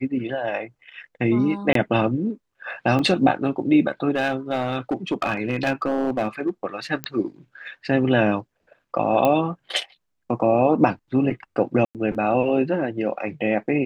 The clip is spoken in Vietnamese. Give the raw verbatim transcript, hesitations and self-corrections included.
cái gì ấy này, thấy Ờ. đẹp lắm. Là hôm trước bạn tôi cũng đi, bạn tôi đang, a, cũng chụp ảnh lên đăng câu vào Facebook của nó xem thử, xem là có có có bảng du lịch cộng đồng người báo ơi, rất là nhiều ảnh đẹp ấy.